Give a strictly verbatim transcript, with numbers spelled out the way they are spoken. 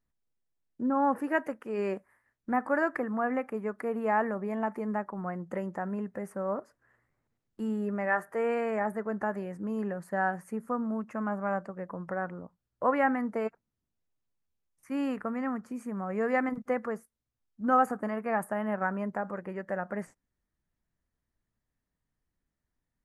No, fíjate que me acuerdo que el mueble que yo quería lo vi en la tienda como en treinta mil pesos y me gasté, haz de cuenta, diez mil, o sea, sí fue mucho más barato que comprarlo. Obviamente, sí, conviene muchísimo y obviamente pues no vas a tener que gastar en herramienta porque yo te la presto.